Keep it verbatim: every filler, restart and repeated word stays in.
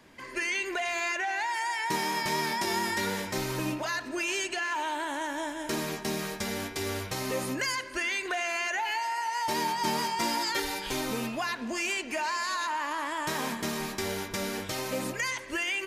What we got is nothing.